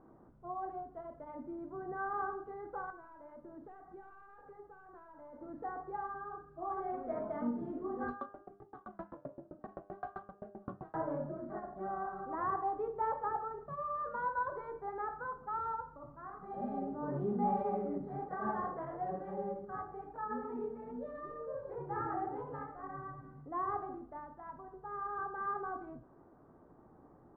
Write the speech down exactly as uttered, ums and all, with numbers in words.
On était un petit bonhomme que s'en allait tout châtiant, que s'en allait tout châtiant. On était un petit bonhomme que s'en allait tout châtiant. L'avait dit à sa bonne femme, maman j'étais n'importe quoi. Pour frapper mon rivet, coucher dans la tête levée, frapper quand il est bien, coucher dans le matin. L'avait dit à sa bonne femme, maman j'étais